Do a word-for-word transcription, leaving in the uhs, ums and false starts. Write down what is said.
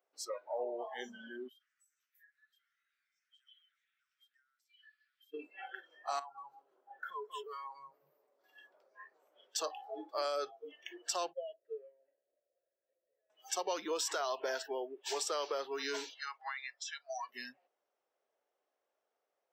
some old indie music. Um, Coach, um, talk, uh, talk about the, talk about your style of basketball. What style of basketball you you're bringing to Morgan?